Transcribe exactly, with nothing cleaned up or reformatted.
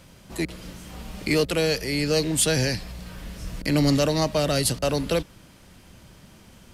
y, otro, y dos en un C G. Y nos mandaron a parar y sacaron tres.